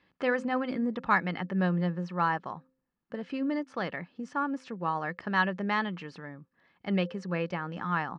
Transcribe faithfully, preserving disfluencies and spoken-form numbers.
There was no one in the department at the moment of his arrival, but a few minutes later he saw Mister Waller come out of the manager's room and make his way down the aisle.